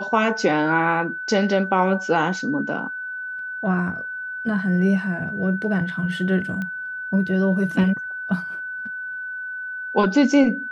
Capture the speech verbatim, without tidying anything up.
花卷啊、蒸蒸包子啊什么的。哇，那很厉害，我不敢尝试这种，我觉得我会翻嗯，车。我最近